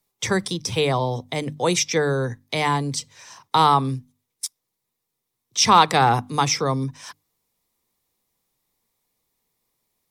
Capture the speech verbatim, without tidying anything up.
turkey tail and oyster and um, chaga mushroom.